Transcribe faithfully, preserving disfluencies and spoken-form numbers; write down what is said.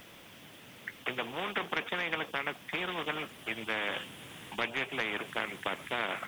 இந்த மூன்று பிரச்சனைகளுக்கான தீர்வுகள் இந்த பட்ஜெட்ல இருக்கான்னு பார்த்தா